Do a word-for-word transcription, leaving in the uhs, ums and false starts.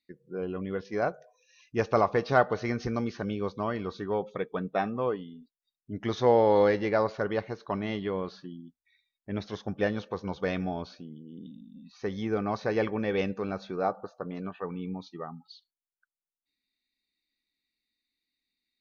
de la universidad. Y hasta la fecha, pues siguen siendo mis amigos, ¿no? Y los sigo frecuentando y incluso he llegado a hacer viajes con ellos y en nuestros cumpleaños pues nos vemos y seguido, ¿no? Si hay algún evento en la ciudad, pues también nos reunimos y vamos.